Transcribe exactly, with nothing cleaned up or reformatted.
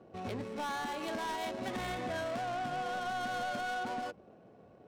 in the firelight below.